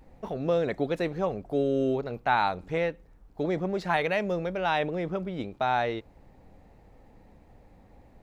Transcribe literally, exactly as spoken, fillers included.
ของมึงเนี่ยกูก็จะมีเพื่อนของกูต่างๆเพศกูมีเพื่อนผู้ชายก็ได้มึงไม่เป็นไรมึงก็มีเพื่อนผู้หญิงไป